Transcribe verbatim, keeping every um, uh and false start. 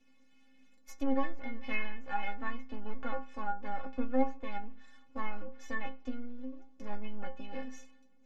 Students and parents are advised to look out for the approval stamp while selecting learning materials.